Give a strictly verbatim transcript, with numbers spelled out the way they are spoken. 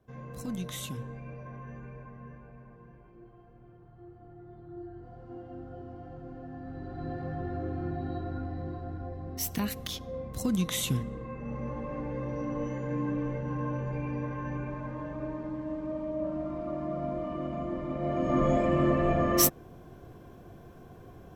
Production. Stark Production.